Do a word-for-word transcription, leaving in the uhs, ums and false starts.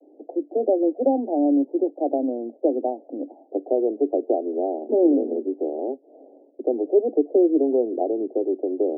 구체적인 실현 방안이 부족하다는 지적이 나왔습니다. 백화점도 갈지 아니냐 네. 이런 얘기죠. 일단 뭐 세부 대책 이런 건 마련이 돼야 될 텐데